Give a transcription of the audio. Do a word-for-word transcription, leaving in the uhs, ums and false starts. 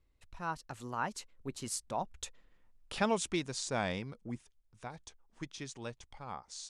part of light which is stopped cannot be the same with that which is let pass.